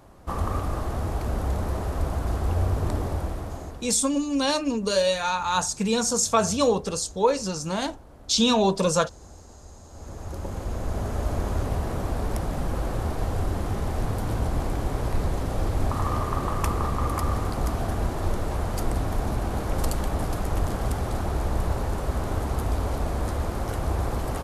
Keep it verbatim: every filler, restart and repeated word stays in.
Isso não, né, não- é, a- as crianças faziam outras coisas, né? Tinham outras atividades.